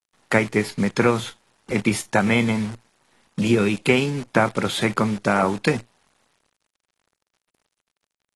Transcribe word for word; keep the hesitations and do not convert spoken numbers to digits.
caites metros etis tamenen dioikein ta prosekon ta aute.